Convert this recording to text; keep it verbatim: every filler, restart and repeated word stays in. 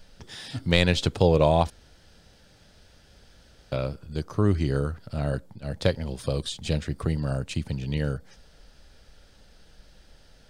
managed to pull it off. Uh, the crew here, our, our technical folks, Gentry Creamer, our chief engineer,